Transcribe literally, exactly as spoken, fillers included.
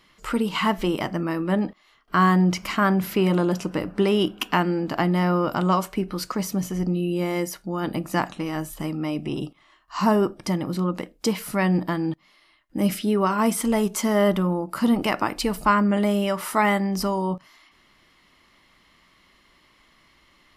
pretty heavy at the moment and can feel a little bit bleak. And I know a lot of people's Christmases and New Year's weren't exactly as they maybe hoped, and it was all a bit different. And if you were isolated or couldn't get back to your family or friends, or